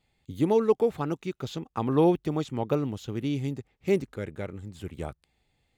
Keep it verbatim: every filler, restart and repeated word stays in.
یِمو لُکو فنُك یہِ قٕسم عملوو تِم ٲسۍ مو٘غل مُصوِری ہٕنٛدِ ہیٚنٛدۍ کٲرۍگرن ہٕنٛدۍ ذُرِیات ۔